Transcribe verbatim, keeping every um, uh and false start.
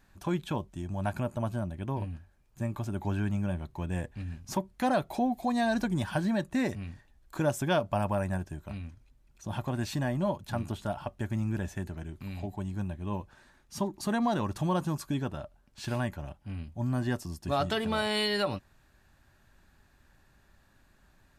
戸井町っていうもう亡くなった町なんだけど、うん、全校生でごじゅうにんぐらいの学校で、うん、そっから高校に上がるときに初めて、うん、クラスがバラバラになるというか、うん、その函館市内のちゃんとしたはっぴゃくにんぐらい生徒がいる高校に行くんだけど、うん、そ, それまで俺友達の作り方知らないから、うん、同じやつずっと一緒に、まあ、当たり前だもん。